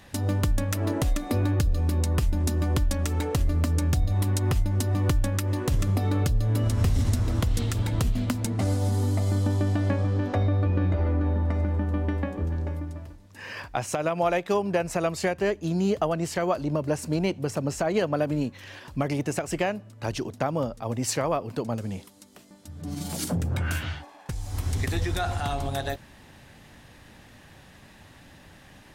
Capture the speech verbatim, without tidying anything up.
Assalamualaikum dan salam sejahtera. Ini Awani Sarawak lima belas minit bersama saya malam ini. Mari kita saksikan tajuk utama Awani Sarawak untuk malam ini. Kita juga uh, mengadakan